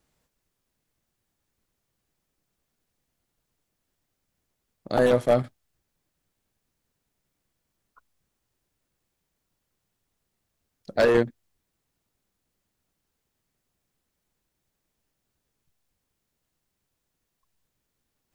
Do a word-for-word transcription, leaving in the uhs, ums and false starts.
ايوه فاهم. ايوه.